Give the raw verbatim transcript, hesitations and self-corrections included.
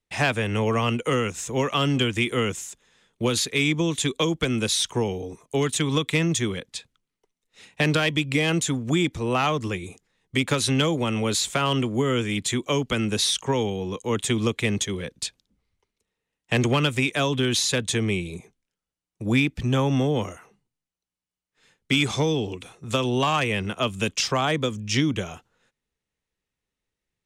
heaven or on earth or under the earth, was able to open the scroll or to look into it. And I began to weep loudly, because no one was found worthy to open the scroll or to look into it. And one of the elders said to me, "Weep no more. Behold, the Lion of the tribe of Judah,